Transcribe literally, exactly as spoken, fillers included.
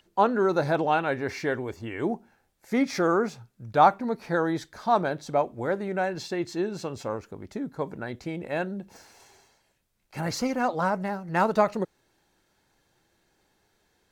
under the headline I just shared with you, features Doctor Makari's comments about where the United States is on SARS CoV two, COVID nineteen, and can I say it out loud now? Now that Doctor